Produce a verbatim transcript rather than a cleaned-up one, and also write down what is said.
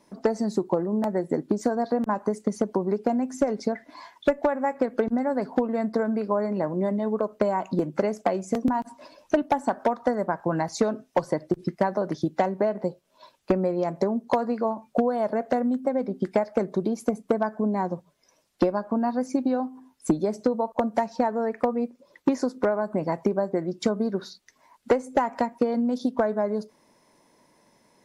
En su columna Desde el piso de remates, que se publica en Excelsior, recuerda que el primero de julio entró en vigor en la Unión Europea y en tres países más el pasaporte de vacunación o certificado digital verde, que mediante un código cu erre permite verificar que el turista esté vacunado, qué vacuna recibió, si ya estuvo contagiado de COVID y sus pruebas negativas de dicho virus. Destaca que en México hay varios